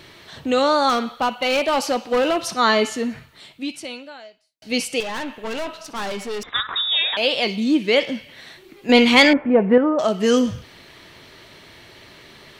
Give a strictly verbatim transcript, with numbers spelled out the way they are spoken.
noget om Barbados og bryllupsrejse. Vi tænker, at hvis det er en bryllupsrejse, så er alligevel. Men han bliver ved og ved.